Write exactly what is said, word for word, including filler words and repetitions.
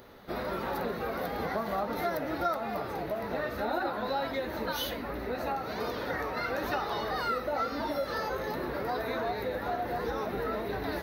Kolay gelsin. Beşa. Beşa.